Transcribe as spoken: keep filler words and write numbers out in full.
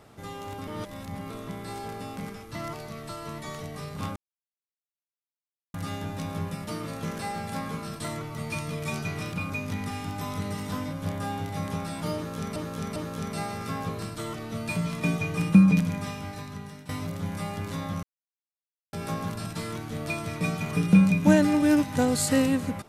When wilt thou save the